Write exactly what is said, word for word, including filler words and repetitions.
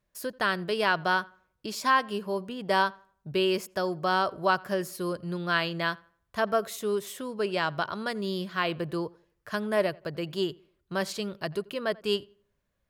ꯁꯨ ꯇꯥꯟꯕ ꯌꯥꯕ, ꯏꯁꯥꯒꯤ ꯍꯣꯕꯤꯗ ꯕꯦꯖ ꯇꯧꯕ ꯋꯥꯈꯜꯁꯨ ꯅꯨꯡꯉꯥꯏꯅ ꯊꯕꯛꯁꯨ ꯁꯨꯕ ꯌꯥꯕ ꯑꯃꯅꯤ ꯍꯥꯏꯕꯗꯨ ꯈꯪꯅꯔꯛꯄꯗꯒꯤ ꯃꯁꯤꯡ ꯑꯗꯨꯛꯀꯤ ꯃꯇꯤꯛ